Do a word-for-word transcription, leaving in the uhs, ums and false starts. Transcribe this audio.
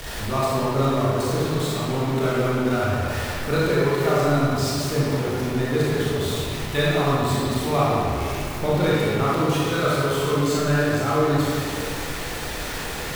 Vlastnou obranou a bezpečnosť a možno aj veľmi drahé. Preto je odkázané na systém kolektívnej bezpečnosti. Ten ale musí byť spolahlivé. Po tretie, na to, či teraz rozkolísané záujmy